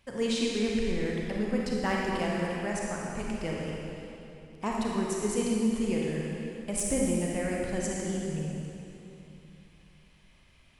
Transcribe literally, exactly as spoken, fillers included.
Presently she reappeared, and we went to dine together at a restaurant in Piccadilly, afterwards visiting the theatre and spending a very pleasant evening.